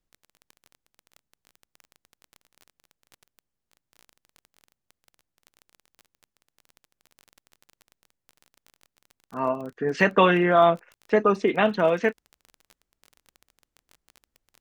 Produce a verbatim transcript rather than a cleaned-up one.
Ờ, thì sếp tôi, ơ, sếp tôi xịn lắm, trời ơi, sếp